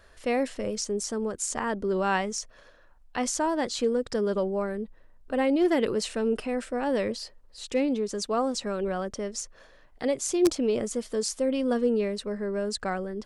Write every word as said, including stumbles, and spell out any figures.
fair face and somewhat sad blue eyes. I saw that she looked a little worn, but I knew that it was from care for others, strangers as well as her own relatives, and it seemed to me as if those thirty loving years were her rose garland.